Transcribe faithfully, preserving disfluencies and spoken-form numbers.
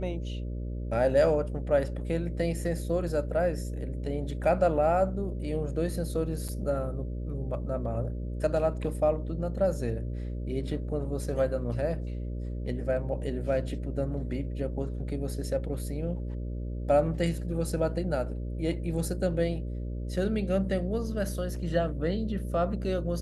Ah, ele é ótimo para isso, porque ele tem sensores atrás, ele tem de cada lado e uns dois sensores na, no, no, na mala. Cada lado que eu falo, tudo na traseira. E tipo, quando você vai dando ré, ele vai, ele vai tipo dando um bip de acordo com quem você se aproxima, para não ter risco de você bater em nada. E, e você também, se eu não me engano, tem algumas versões que já vêm de fábrica e algumas